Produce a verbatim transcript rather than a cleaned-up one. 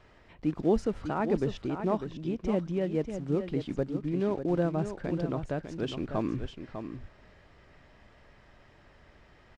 Die große Frage besteht noch, geht der Deal jetzt wirklich über die Bühne oder was könnte noch dazwischen kommen?